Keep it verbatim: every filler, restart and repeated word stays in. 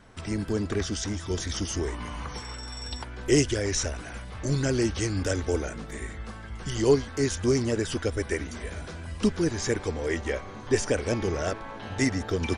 Tiempo entre sus hijos y sus sueños. Ella es Ana, una leyenda al volante. Y hoy es dueña de su cafetería. Tú puedes ser como ella, descargando la app Didi Conductor.